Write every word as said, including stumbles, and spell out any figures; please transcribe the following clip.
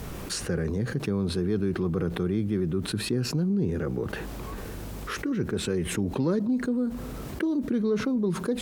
в стороне, хотя он заведует лабораторией, где ведутся все основные работы. Что же касается Укладникова, то он приглашен был в качестве